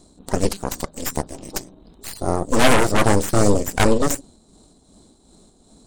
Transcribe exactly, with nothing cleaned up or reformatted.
political instability. So in other words, what I'm saying is, I'm just